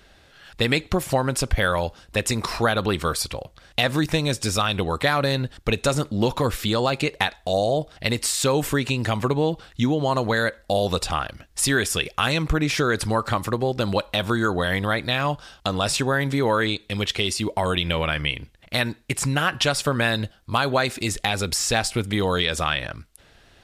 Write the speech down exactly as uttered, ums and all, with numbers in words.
They make performance apparel that's incredibly versatile. Everything is designed to work out in, but it doesn't look or feel like it at all, and it's so freaking comfortable, you will want to wear it all the time. Seriously, I am pretty sure it's more comfortable than whatever you're wearing right now, unless you're wearing Vuori, in which case you already know what I mean. And it's not just for men. My wife is as obsessed with Vuori as I am.